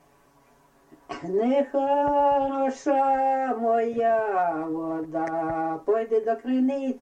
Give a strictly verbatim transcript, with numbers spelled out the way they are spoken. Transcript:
Нехороша моя вода, пойди до криниці.